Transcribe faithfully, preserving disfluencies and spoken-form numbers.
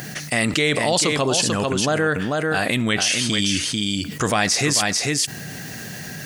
And Gabe and also Gabe published also an open letter, open letter uh, in which uh, in he, which he provides his provides his